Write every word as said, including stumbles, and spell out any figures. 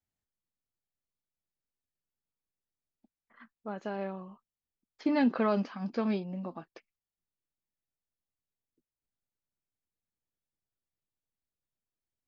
맞아요. 티는 그런 장점이 있는 것 같아요.